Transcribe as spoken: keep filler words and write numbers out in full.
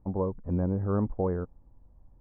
envelope and then her employer